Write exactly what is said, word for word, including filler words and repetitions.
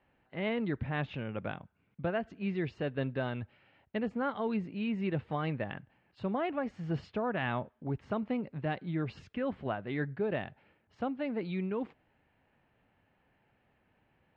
and you're passionate about. But that's easier said than done, and it's not always easy to find that. So my advice is to start out with something that you're skillful at, that you're good at, something that you know